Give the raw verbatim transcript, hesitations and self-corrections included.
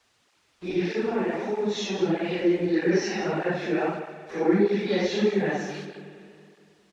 Il fera la promotion de l'Académie de l'Océan Papua pour l'unification du masque.